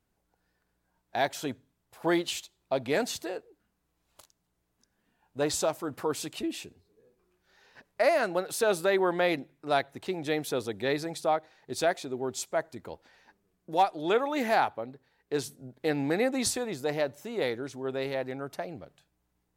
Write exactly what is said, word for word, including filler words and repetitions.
actually preached against it, they suffered persecution. And when it says they were made, like the King James says, a gazing stock, it's actually the word spectacle. What literally happened is in many of these cities they had theaters where they had entertainment.